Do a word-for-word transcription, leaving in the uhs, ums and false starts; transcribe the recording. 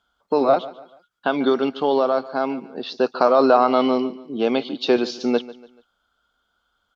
var. Hem görüntü olarak hem işte kara lahananın yemek içerisinde